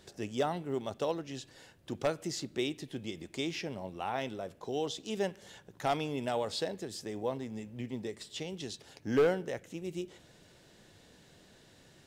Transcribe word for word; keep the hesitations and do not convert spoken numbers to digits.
The young rheumatologists to participate to the education, online, live course, even coming in our centers, they wanted during the exchanges, learn the activity.